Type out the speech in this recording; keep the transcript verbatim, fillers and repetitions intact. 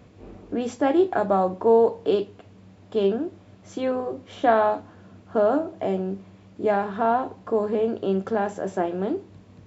we studied about Goh Eck Kheng Siew Shaw Her and Yahya Cohen in class assignment